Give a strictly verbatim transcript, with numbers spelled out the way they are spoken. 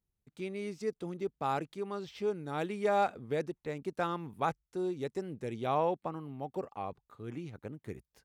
کِنہِ زِ تُہنٛدِ پارکہِ منٛز چھِ نالہِ یا وٮ۪د ٹینکہِ تام وتھ تہٕ یتٮ۪ن دٔریاو پنُن موٚکُر آب خٲلی ہٮ۪کن کٔرِتھ۔